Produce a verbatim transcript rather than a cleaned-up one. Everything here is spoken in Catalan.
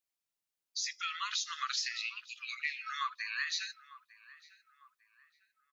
Si pel març no marcegen, l'abril no abrileja.